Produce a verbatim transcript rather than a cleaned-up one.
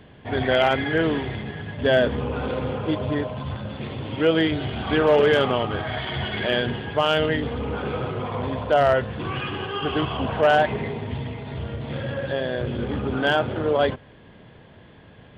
And that I knew that he could really zero in on it. And finally, he started producing tracks, and he's a master like